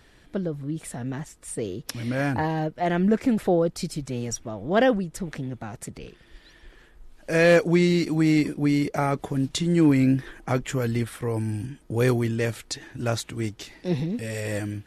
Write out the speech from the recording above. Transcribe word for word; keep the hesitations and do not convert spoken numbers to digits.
couple of weeks, I must say. Amen. Uh, and I'm looking forward to today as well. What are we talking about today? Uh, we we we are continuing actually from where we left last week. Mm-hmm. Um,